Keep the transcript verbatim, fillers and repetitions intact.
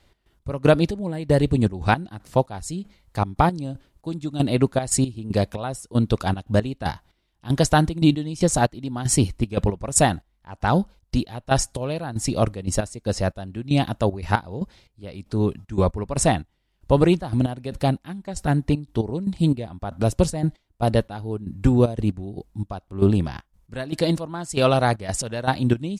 Program itu mulai dari penyuluhan, advokasi, kampanye, kunjungan edukasi hingga kelas untuk anak balita. Angka stunting di Indonesia saat ini masih tiga puluh persen atau di atas toleransi Organisasi Kesehatan Dunia atau W H O yaitu dua puluh persen. Pemerintah menargetkan angka stunting turun hingga empat belas persen pada tahun dua ribu empat puluh lima. Beralih ke informasi olahraga, saudara, Indonesia